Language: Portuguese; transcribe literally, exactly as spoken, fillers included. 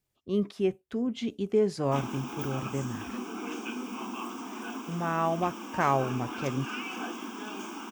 inquietude e desordem por ordenar. Uma alma calma quer